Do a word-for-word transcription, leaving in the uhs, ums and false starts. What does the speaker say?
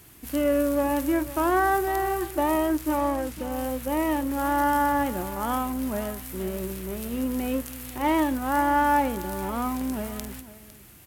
Two of your father's best horses, and ride along with me, me, me, and ride along with me.